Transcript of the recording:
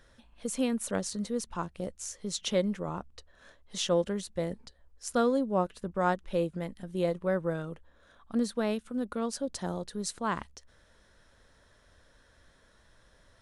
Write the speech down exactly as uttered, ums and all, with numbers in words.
his hands thrust into his pockets, his chin dropped, his shoulders bent, slowly walked the broad pavement of the Edgware Road on his way from the girls' hotel to his flat.